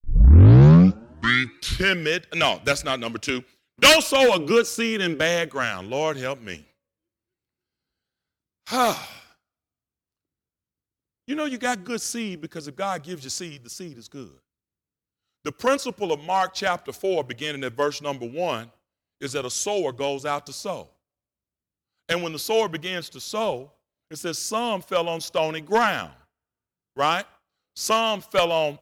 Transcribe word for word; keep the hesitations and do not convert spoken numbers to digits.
Be timid. No, that's not number two. Don't sow a good seed in bad ground. Lord, help me. You know you got good seed because if God gives you seed, the seed is good. The principle of Mark chapter four, beginning at verse number one, is that a sower goes out to sow. And when the sower begins to sow, it says some fell on stony ground, right? Some fell on